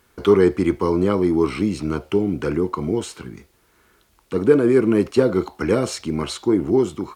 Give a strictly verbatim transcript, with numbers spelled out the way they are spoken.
которая переполняла его жизнь на том далеком острове, тогда, наверное, тяга к пляске, морской воздух